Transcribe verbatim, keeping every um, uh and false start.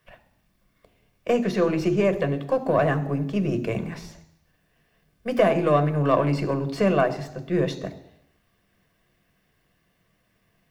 Eikö se olisi hiertänyt koko ajan kuin kivikengässä? Mitä iloa minulla olisi ollut sellaisesta työstä,